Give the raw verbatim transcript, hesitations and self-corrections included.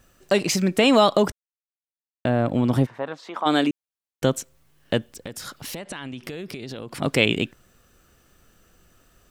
Ik zit meteen wel ook... Uh, om het nog even verder te psychoanalyse... dat het, het vette aan die keuken is ook van... Oké, okay, ik...